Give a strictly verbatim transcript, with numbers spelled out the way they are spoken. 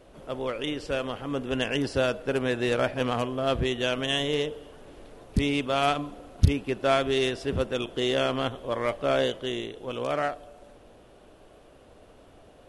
अबू ईसा मोहम्मद बिन ईसा Tirmidhi रहमहुल्लाह फी जामिअही फी बाब फी किताब सिफ़तुल क़ियामह व रक़ाइक़ वल वरा